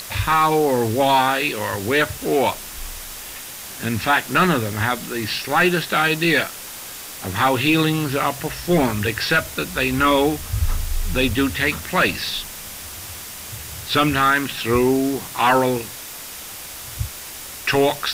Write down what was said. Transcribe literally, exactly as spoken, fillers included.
how or why or wherefore. In fact, none of them have the slightest idea of how healings are performed, except that they know they do take place, sometimes through oral talks